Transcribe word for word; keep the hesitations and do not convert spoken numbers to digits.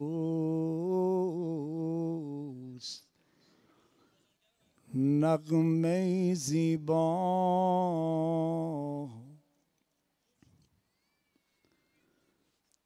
اوست. نغمه زیبا